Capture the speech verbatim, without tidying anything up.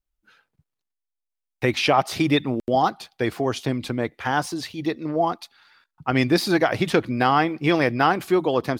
take shots he didn't want. They forced him to make passes he didn't want. I mean, this is a guy, he took nine, he only had nine field goal attempts